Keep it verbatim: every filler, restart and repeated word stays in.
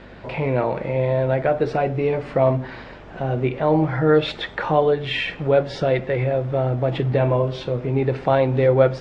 Volcano, and I got this idea from uh, the Elmhurst College website. They have uh, a bunch of demos, so if you need to find their website